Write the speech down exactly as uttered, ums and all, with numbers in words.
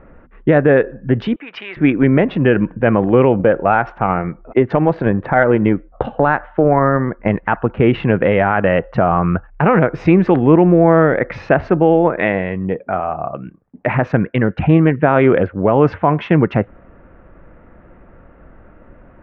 Yeah, the, the G P Ts, we, we mentioned them a little bit last time. It's almost an entirely new platform and application of A I that, um, I don't know, seems a little more accessible and um, has some entertainment value as well as function, which I